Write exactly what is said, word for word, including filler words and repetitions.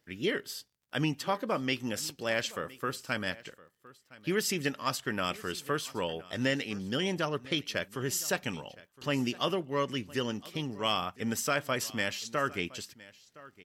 years. I mean, talk about making a splash for a first-time actor. He received an Oscar nod for his first role and then a million-dollar paycheck for his second role, playing the otherworldly villain King Ra in the sci-fi smash Stargate just